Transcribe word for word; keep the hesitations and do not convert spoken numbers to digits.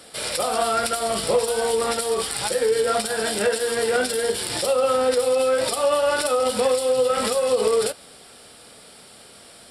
Kanan kolanut, eya meneyeni, ay oy kanan kolanut.